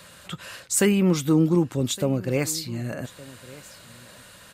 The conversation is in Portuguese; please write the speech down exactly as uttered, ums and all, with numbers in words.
Saímos de um grupo onde estão a Grécia,